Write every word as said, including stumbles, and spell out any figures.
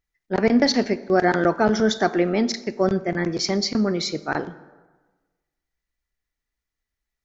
La venda s'efectuarà en locals o establiments que compten amb llicència municipal.